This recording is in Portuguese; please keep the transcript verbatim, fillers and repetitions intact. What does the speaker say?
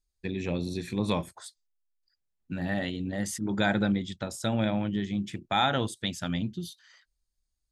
religiosos e filosóficos, né? E nesse lugar da meditação é onde a gente para os pensamentos